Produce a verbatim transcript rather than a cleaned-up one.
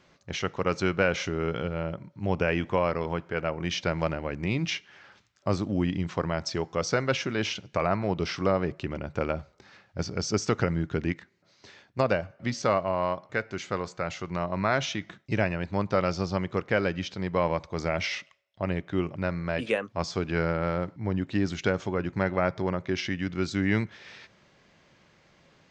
és akkor az ő belső modelljük arról, hogy például Isten van-e vagy nincs, az új információkkal szembesül, és talán módosul a végkimenetele. Ez, ez, ez tökre működik. Na de, vissza a kettős felosztásodna. A másik irány, amit mondtál, ez az, amikor kell egy isteni beavatkozás, anélkül nem megy. Igen. Az, hogy mondjuk Jézust elfogadjuk megváltónak, és így üdvözüljünk.